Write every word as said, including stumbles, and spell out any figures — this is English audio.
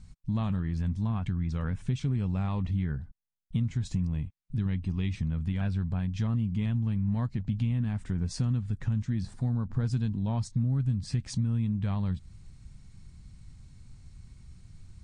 Lotteries and lotteries are officially allowed here. Interestingly, the regulation of the Azerbaijani gambling market began after the son of the country's former president lost more than six million dollars.